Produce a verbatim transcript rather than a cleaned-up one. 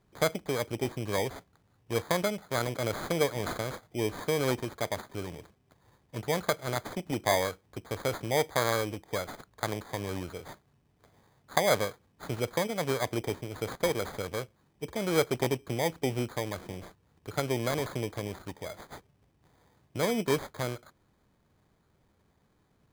practical application growth, your frontends running on a single instance will soon reach its capacity limit. It won't have enough C P U power to process more parallel requests coming from your users. However, since the frontend of your application is a stateless server, it can be replicated to multiple virtual machines to handle many simultaneous requests. Knowing this can